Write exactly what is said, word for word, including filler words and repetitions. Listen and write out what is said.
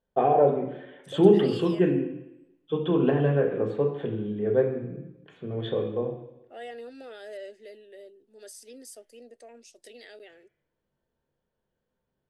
عربي. صوته صوته صوت حقيقي. ال... صوته، لا لا لا، الأصوات في اليابان بسم الله ما شاء الله. اه يعني هم ال- ال- الممثلين الصوتيين بتوعهم شاطرين قوي يعني.